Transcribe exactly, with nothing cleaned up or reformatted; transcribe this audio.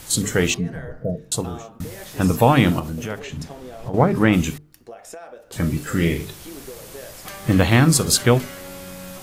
concentration of solution and the volume of injection, a wide range can be created. In the hands of a skilled